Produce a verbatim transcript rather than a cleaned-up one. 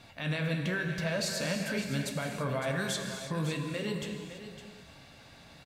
and have endured tests and treatments by providers who have admitted to